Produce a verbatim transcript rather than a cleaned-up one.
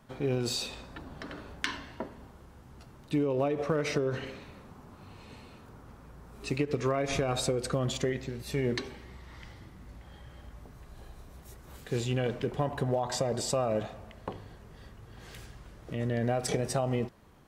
is do a light pressure to get the drive shaft so it's going straight through the tube. Because you know the pump can walk side to side. And then that's going to tell me